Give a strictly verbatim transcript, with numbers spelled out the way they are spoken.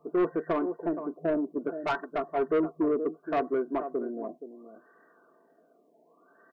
but also trying to come to terms with the fact that I don't feel able to travel as much anymore.